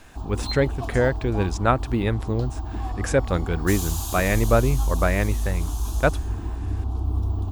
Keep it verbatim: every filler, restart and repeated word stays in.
with strength of character that is not to be influenced, except on good reason, by anybody or by anything. That's